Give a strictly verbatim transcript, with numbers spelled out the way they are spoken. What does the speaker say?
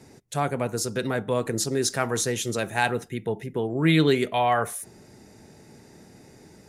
talk about this a bit in my book, and some of these conversations I've had with people, people really are